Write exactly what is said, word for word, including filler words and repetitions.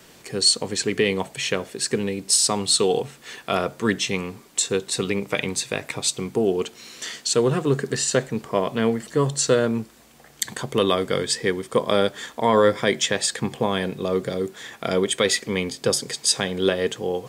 because obviously being off the shelf, it's going to need some sort of uh, bridging to, to link that into their custom board. So we'll have a look at this second part. Now we've got um, a couple of logos here. We've got a R O H S compliant logo, uh, which basically means it doesn't contain lead or